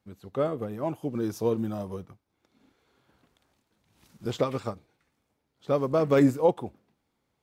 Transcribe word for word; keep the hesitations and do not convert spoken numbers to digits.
מצוקה, ויאנחו בני ישראל מן העבודה. זה שלב אחד. שלב הבא, ויזעקו.